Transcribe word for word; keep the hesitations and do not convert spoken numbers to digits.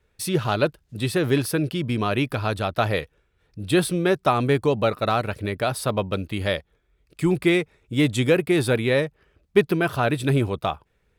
ایسی حالت جسے ولسن کی بیماری کہا جاتا ہے جسم میں تانبے کو برقرار رکھنے کا سبب بنتی ہے کیونکہ یہ جگر کے ذریعے پِت میں خارج نہیں ہوتا۔